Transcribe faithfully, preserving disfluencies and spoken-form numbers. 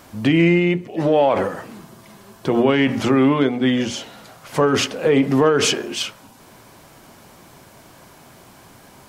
deep water to wade through in these first eight verses.